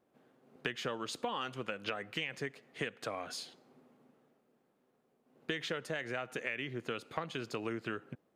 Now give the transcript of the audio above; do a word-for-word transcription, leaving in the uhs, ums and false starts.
Big Show responds with a gigantic hip toss. Big Show tags out to Eddie, who throws punches to Luther.